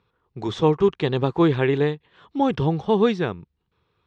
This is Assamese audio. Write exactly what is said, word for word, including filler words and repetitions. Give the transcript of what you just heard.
গোচৰটোত কেনেবাকৈ হাৰিলে মই ধ্বংস হৈ যাম